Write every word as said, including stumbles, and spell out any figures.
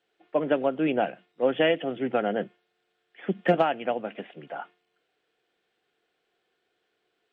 국방장관도 이날 러시아의 전술 변화는 후퇴가 아니라고 밝혔습니다.